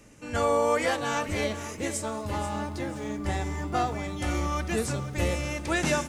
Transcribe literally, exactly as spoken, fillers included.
No, you're not here. It's so hard to remember when you disappear with your